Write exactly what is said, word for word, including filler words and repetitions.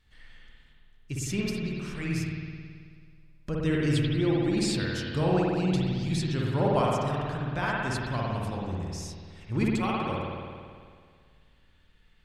It seems to be crazy, but there is real research going into the usage of robots to help combat this problem of loneliness. And we've talked about it.